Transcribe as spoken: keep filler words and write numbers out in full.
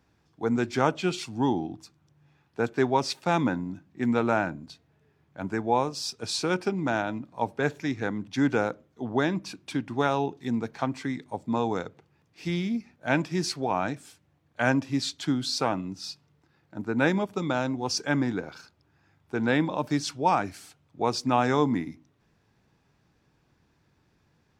when the judges ruled that there was famine in the land, and there was a certain man of Bethlehem, Judah, went to dwell in the country of Moab, he and his wife and his two sons. And the name of the man was Elimelech. The name of his wife was Naomi.